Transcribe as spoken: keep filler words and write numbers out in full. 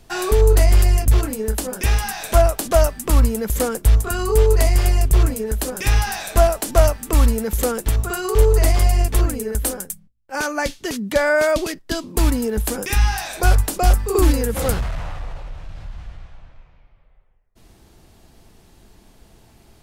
Booty, booty in the front. Butt, butt, booty in the front. Booty, booty in the front. Butt, butt, booty in the front. Booty, booty in the front. I like the girl with the booty in the front. Butt, butt, booty in the front.